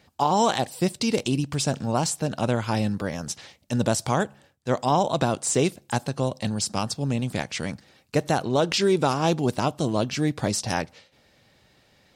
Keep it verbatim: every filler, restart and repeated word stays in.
All at fifty to eighty percent less than other high-end brands. And the best part? They're all about safe, ethical, and responsible manufacturing. Get that luxury vibe without the luxury price tag.